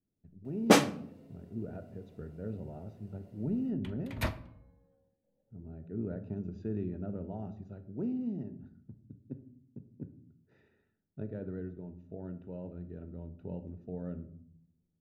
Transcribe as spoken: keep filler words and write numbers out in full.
Win. I'm like, ooh, at Pittsburgh, there's a loss. He's like, win, Rick. I'm like, ooh, at Kansas City, another loss. He's like, win. That guy, the Raiders, going four and twelve, and again, I'm going twelve and four, and